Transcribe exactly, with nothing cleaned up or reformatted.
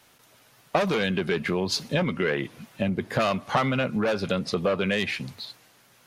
Other individuals emigrate and become permanent residents of other nations.